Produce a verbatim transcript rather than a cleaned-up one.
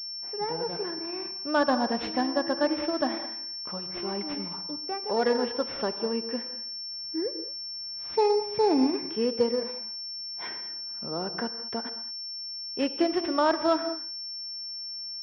辛いですよね。まだまだ時間がかかりそうだ。こいつはいつも俺の一つ先を行く。ん？先生？聞いてる。わかった。一軒ずつ回るぞ。